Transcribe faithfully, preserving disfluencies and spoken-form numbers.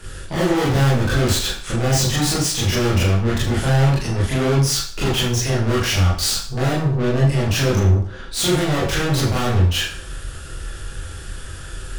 All the way down the coast, from Massachusetts to Georgia, were to be found in the fields, kitchens, and workshops, men, women, and children, serving out terms of bondage.